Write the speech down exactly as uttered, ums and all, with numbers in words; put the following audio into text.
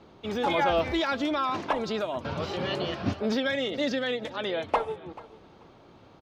你是什么车 ？D R G 吗？那、啊、你们骑什么？我骑美女。你骑美女，你也骑美女，啊你呢？